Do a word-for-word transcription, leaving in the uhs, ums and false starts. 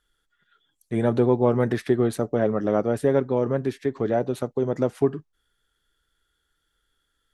लेकिन अब देखो गवर्नमेंट स्ट्रिक्ट हुई, सबको हेलमेट लगा, तो ऐसे अगर गवर्नमेंट स्ट्रिक्ट हो जाए तो सब कोई मतलब फुट